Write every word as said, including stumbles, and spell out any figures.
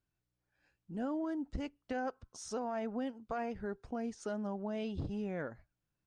No one picked up, so I went by her place on the way here.